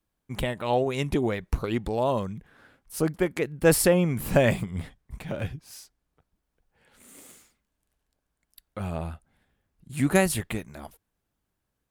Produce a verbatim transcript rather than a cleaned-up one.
You can't go into it pre-blown. It's like the the same thing, guys. Uh, you guys are getting a